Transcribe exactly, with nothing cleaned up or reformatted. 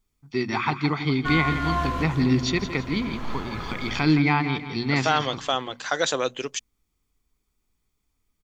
د ده حد يروح يبيع المنتج ده للشركة دي، يخ- يخ- يخلي يعني الناس فاهمك تاخده. فاهمك حاجة شبه الدروب